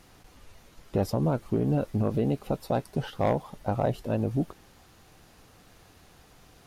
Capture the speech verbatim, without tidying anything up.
Der sommergrüne, nur wenig verzweigte Strauch erreicht eine Wuchsgröße